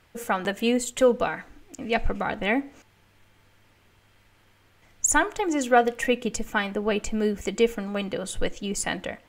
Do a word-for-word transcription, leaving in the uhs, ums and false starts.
from the Views toolbar in the upper bar there. Sometimes it's rather tricky to find the way to move the different windows with U Center.